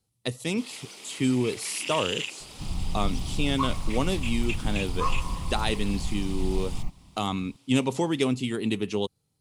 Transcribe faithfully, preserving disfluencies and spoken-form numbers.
I think to start, um, can one of you kind of dive into, um, you know, before we go into your individual